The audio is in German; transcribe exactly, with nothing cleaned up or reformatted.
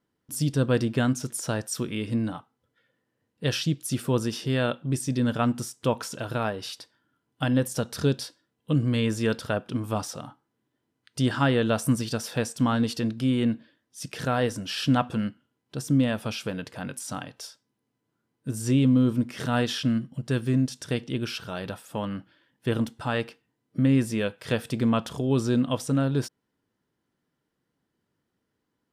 sieht dabei die ganze Zeit zu ihr hinab. Er schiebt sie vor sich her, bis sie den Rand des Docks erreicht. Ein letzter Tritt und Maisie treibt im Wasser. Die Haie lassen sich das Festmahl nicht entgehen, sie kreisen, schnappen, das Meer verschwendet keine Zeit. Seemöwen kreischen und der Wind trägt ihr Geschrei davon, während Pike, Maisie, kräftige Matrosin, auf seiner Liste